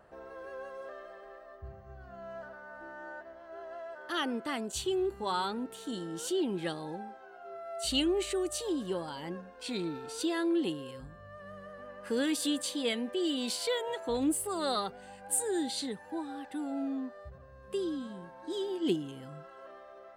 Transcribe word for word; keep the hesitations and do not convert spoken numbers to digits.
暗淡青黄体信柔，情疏寄远只相留。何须浅碧深红色，自是花中第一流。